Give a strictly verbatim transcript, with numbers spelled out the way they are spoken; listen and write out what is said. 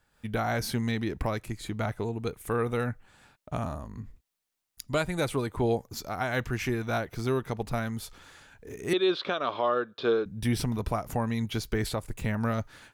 you die, I assume maybe it probably kicks you back a little bit further. Um, but I think that's really cool. I, I appreciated that because there were a couple times it is kind of hard to do some of the platforming just based off the camera.